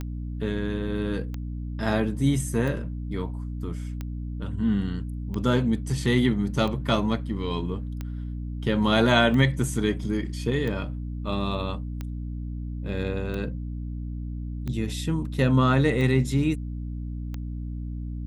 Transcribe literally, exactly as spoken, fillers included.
Ee, erdiyse yok dur. Hmm, bu da müt şey gibi mutabık kalmak gibi oldu. Kemale ermek de sürekli şey ya. Aa, ee, yaşım kemale ereceği